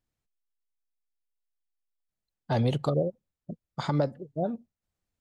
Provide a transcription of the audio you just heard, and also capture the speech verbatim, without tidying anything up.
امير كرارة. محمد امام.